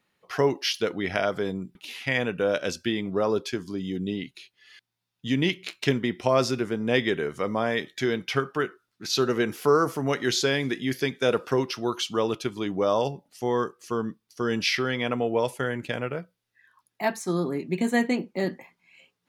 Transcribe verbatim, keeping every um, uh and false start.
approach that we have in Canada as being relatively unique. Unique can be positive and negative. Am I to interpret, sort of infer from what you're saying, that you think that approach works relatively well for for for ensuring animal welfare in Canada? Absolutely, because I think it